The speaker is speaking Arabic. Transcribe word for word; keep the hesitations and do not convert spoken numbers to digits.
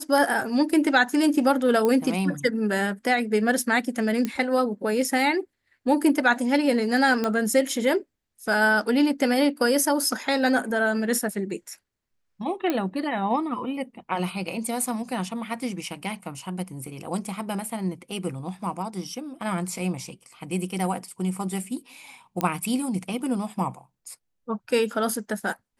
بقى ممكن تبعتيلي انتي برضو لو انتي الكوتش تمام. بتاعك بيمارس معاكي تمارين حلوة وكويسة يعني. ممكن تبعتيها لي لان انا ما بنزلش جيم. فقولي لي التمارين الكويسة والصحية اللي انا اقدر امارسها في البيت. ممكن لو كده، هو انا هقول لك على حاجه. انت مثلا ممكن عشان ما حدش بيشجعك فمش حابه تنزلي، لو انت حابه مثلا نتقابل ونروح مع بعض الجيم، انا ما عنديش اي مشاكل. حددي كده وقت تكوني فاضيه فيه وابعتيلي ونتقابل ونروح مع بعض. اوكي خلاص اتفقنا.